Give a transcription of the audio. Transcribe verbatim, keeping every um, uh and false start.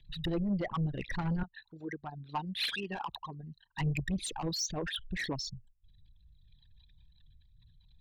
Auf Drängen der Amerikaner wurde beim Wanfrieder Abkommen ein Gebietsaustausch beschlossen.